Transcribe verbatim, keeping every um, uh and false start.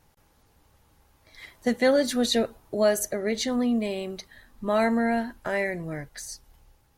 The village was was originally named Marmora Iron Works.